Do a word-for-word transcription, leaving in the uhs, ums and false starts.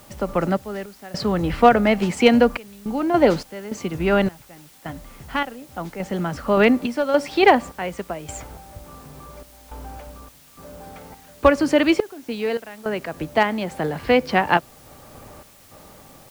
por no poder usar su uniforme, diciendo que ninguno de ustedes sirvió en Afganistán. Harry, aunque es el más joven, hizo dos giras a ese país. Por su servicio consiguió el rango de capitán y hasta la fecha ha